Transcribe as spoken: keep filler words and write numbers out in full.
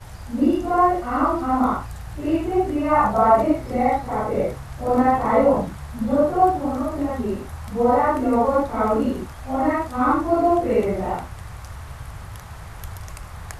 ᱢᱤᱫᱵᱟᱨ ᱟᱢ ᱟᱢᱟᱜ ᱯᱨᱤᱯᱮᱰ ᱨᱮᱭᱟᱜ ᱵᱟᱡᱮᱴ ᱥᱮᱴ ᱠᱟᱛᱮ ᱚᱱᱟ ᱛᱟᱭᱚᱢ ᱡᱚᱛᱚ ᱛᱷᱚᱱᱚᱛ ᱞᱟᱹᱜᱤᱫ ᱵᱚᱨᱟᱫ ᱞᱚᱜᱚᱫ ᱠᱟᱹᱣᱰᱤ ᱚᱱᱟ ᱠᱟᱢ ᱠᱚᱫᱚ ᱯᱮᱨᱮᱡᱟ।